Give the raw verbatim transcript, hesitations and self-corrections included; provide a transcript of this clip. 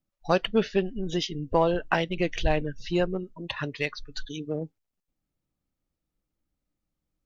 Heute befinden sich in Boll einige kleine Firmen und Handwerksbetriebe.